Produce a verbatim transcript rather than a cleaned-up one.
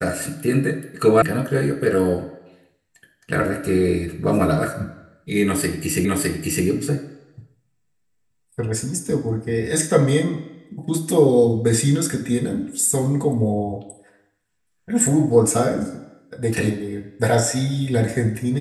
¿Se entiende? Como acá no creo yo, pero la verdad es que vamos a la baja. Y no sé, y segui- no sé, y seguimos ahí. ¿Te recibiste? Porque es que también justo vecinos que tienen son como el fútbol, ¿sabes? De Sí, que Brasil, Argentina